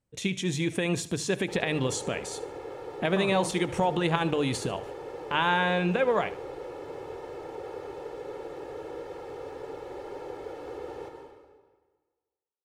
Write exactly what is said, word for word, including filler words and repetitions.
that teaches you things specific to endless space. Everything else you could probably handle yourself. And they were right.